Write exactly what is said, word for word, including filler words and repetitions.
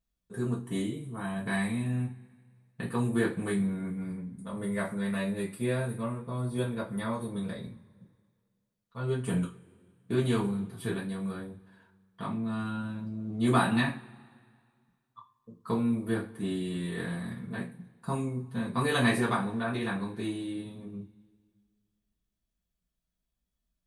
thư một tí, và cái cái công việc mình mình gặp người này người kia thì có có duyên gặp nhau thì mình lại có duyên chuyển đổi. Chứ nhiều, thật sự là nhiều người trong ờ, như bạn nhé, công việc thì ờ, lại không, có nghĩa là ngày xưa bạn cũng đã đi làm công ty